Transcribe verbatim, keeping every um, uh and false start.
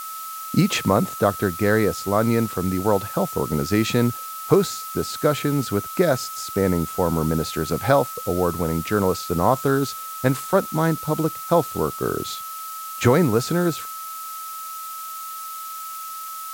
Each month, Doctor Gary Aslanyan from the World Health Organization hosts discussions with guests spanning former ministers of health, award-winning journalists and authors, and frontline public health workers. Join listeners